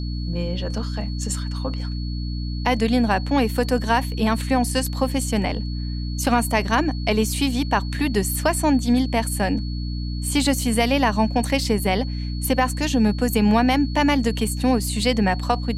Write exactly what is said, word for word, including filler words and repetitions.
Mais j'adorerais, ce serait trop bien. Adeline Rapon est photographe et influenceuse professionnelle. Sur Instagram, elle est suivie par plus de soixante-dix mille personnes. Si je suis allée la rencontrer chez elle, c'est parce que je me posais moi-même pas mal de questions au sujet de ma propre